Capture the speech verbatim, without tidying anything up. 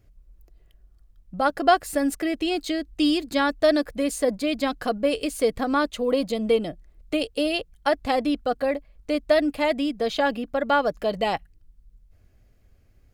बक्ख बक्ख संस्कृतियें च, तीर जां धनख दे सज्जे जां खब्बे हिस्से थमां छोड़े जंदे न, ते एह् हत्थै दी पकड़ ते धनखै दी दशा गी प्रभावत करदा ऐ।